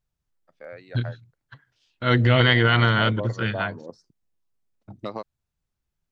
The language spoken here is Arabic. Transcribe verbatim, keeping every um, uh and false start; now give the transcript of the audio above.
في اي حاجه. الجوال يا جدعان، انا ادرس البر اي حاجه. صعب اصلا.